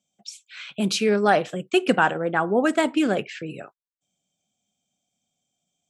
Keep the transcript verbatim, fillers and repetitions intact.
into your life. Like, think about it right now. What would that be like for you?